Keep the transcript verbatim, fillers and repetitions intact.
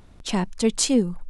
Chapter two.